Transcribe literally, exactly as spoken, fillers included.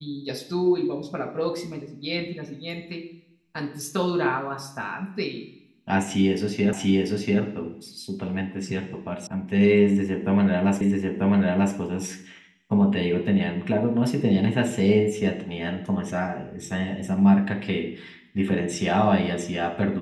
y ya estuvo, y vamos para la próxima, y la siguiente, y la siguiente. Antes todo duraba bastante. Así, eso es cierto, sí, eso es cierto, es totalmente cierto, parce. Antes, de cierta manera, las, de cierta manera, las cosas, como te digo, tenían, claro, no, si tenían esa esencia, tenían como esa, esa, esa marca que diferenciaba y hacía perdurar